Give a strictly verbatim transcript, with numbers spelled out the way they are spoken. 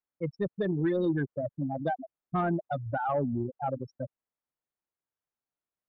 it's just been really refreshing. I've gotten a ton of value out of this stuff.